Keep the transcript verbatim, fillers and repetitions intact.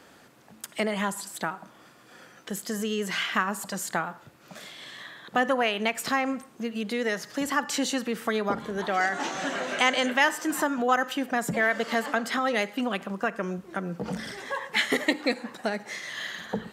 And it has to stop. This disease has to stop. By the way, next time that you do this, please have tissues before you walk through the door. And invest in some waterproof mascara, because I'm telling you, I think like I look like I'm, I'm